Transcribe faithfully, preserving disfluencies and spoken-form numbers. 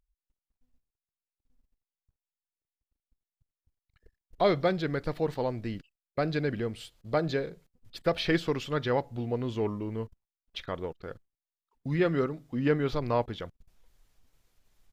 Abi bence metafor falan değil. Bence ne biliyor musun? Bence kitap şey sorusuna cevap bulmanın zorluğunu çıkardı ortaya. Uyuyamıyorum. Uyuyamıyorsam ne yapacağım?